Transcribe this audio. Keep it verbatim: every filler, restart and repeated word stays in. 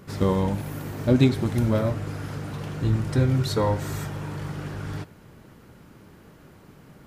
So everything's working well. In terms of